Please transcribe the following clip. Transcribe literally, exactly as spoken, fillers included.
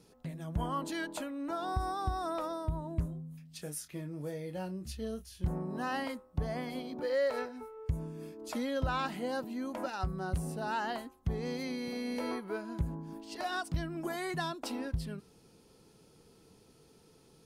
And I want you to know, just can't wait until tonight, baby, till I have you by my side, baby. Just can't wait until tonight.